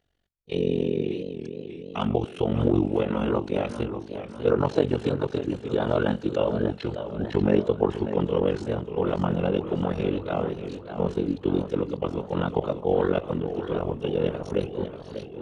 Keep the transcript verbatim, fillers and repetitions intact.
Eh, ambos son muy buenos en lo que hacen, pero no sé, yo siento que Cristiano le han quitado mucho, mucho mérito por su controversia, por la manera de cómo es él. No sé si tú viste lo que pasó con la Coca-Cola cuando quitó la botella de refresco.